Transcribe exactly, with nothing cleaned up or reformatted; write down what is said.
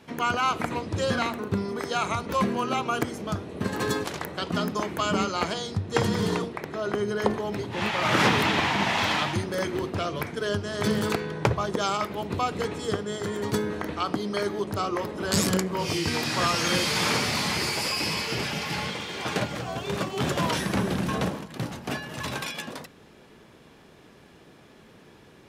Pa' la frontera, viajando por la marisma, cantando para la gente, un alegre con mi compadre. A mí me gustan los trenes, vaya compa que tiene. A mí me gustan los trenes con mi compadre.